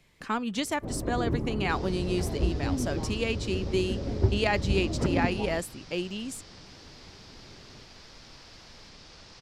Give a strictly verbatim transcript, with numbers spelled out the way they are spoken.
Com, you just have to spell everything out when you use the email. So T H E, the, E I G H T I E S, the eighties.